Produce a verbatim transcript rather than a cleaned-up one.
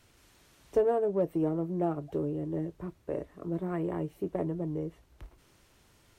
Dyna newyddion ofnadwy yn y papur am y rhai aeth i ben y mynydd.